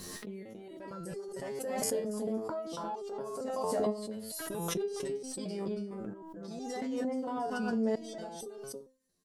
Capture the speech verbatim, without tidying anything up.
wenn man sich Texte anschaut, das ist ja auch nicht wirklich Ideologie dahinter, die Menschen dazu